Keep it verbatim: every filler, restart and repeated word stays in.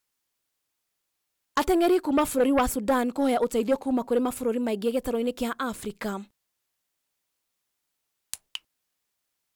Ateng'eri kuma bũrũri wa Sudan kũhoya ũteithio kuma kũrĩ mabũrũri maingĩ gĩtarũ-inĩ kĩa Afrika.